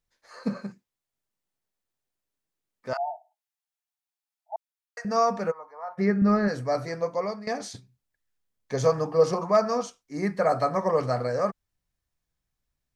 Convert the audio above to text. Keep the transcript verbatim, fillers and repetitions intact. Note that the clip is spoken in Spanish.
Claro, no, pero lo que va haciendo es, va haciendo colonias, que son núcleos urbanos, y tratando con los de alrededor.